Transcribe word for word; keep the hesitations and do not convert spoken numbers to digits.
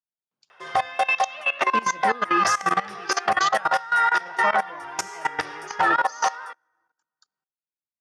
These abilities can then be switched up at a hard line at a moment's notice.